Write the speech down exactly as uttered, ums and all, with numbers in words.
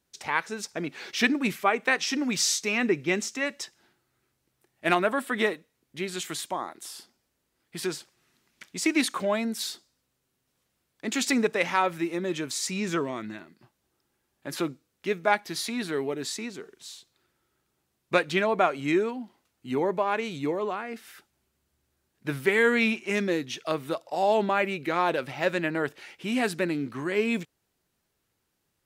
taxes? I mean, shouldn't we fight that? Shouldn't we stand against it? And I'll never forget Jesus' response. He says, you see these coins? Interesting that they have the image of Caesar on them. And so give back to Caesar what is Caesar's. But do you know about you, your body, your life? The very image of the Almighty God of heaven and earth, he has been engraved